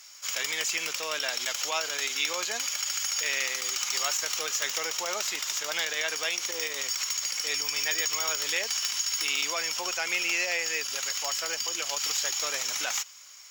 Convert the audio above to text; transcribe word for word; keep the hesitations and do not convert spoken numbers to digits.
termine siendo toda la, la cuadra de Irigoyen, eh, que va a ser todo el sector de juegos, y se van a agregar veinte eh, luminarias nuevas de L E D, y bueno, un poco también la idea es de, de reforzar después los otros sectores en la plaza.